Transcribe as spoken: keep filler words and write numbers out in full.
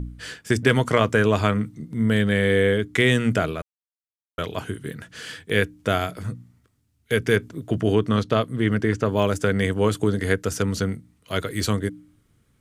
Siis demokraateillahan menee kentällä todella hyvin, että et, et, kun puhut noista viime tiistain vaaleista, niin niihin voisi kuitenkin heittää semmoisen aika isonkin